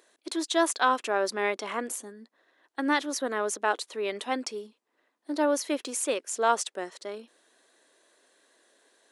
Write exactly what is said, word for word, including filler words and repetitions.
It was just after I was married to Hanson, and that was when I was about three and twenty, and I was fifty-six last birthday.